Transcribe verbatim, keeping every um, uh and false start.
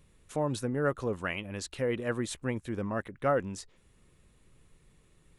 forms the miracle of rain and is carried every spring through the market gardens,